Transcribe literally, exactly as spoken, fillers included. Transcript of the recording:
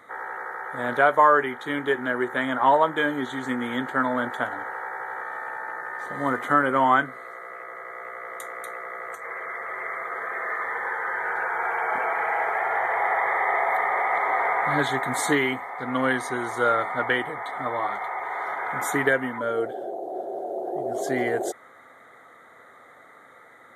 And I've already tuned it and everything, and all I'm doing is using the internal antenna. So I want to turn it on. As you can see, the noise is uh, abated a lot. In C W mode, you can see it's